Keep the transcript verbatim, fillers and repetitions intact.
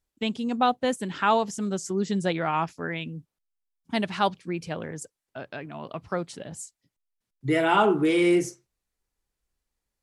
thinking about this, and how have some of the solutions that you're offering kind of helped retailers, uh, you know, approach this? There are ways